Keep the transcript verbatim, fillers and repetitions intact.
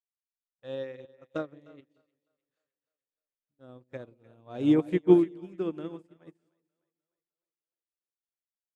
É, exatamente. Não, cara, não. Aí eu fico indo ou não, assim, mas